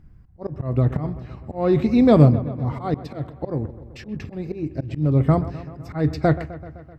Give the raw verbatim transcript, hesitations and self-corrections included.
autoprow dot com, or you can email them, uh, high tech auto two twenty-eight at gmail dot com. It's high tech